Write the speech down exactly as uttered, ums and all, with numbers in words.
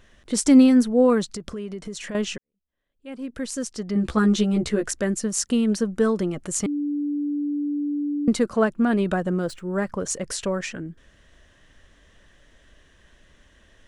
Justinian's wars depleted his treasury, yet he persisted in plunging into expensive schemes of building at the same time to collect money by the most reckless extortion.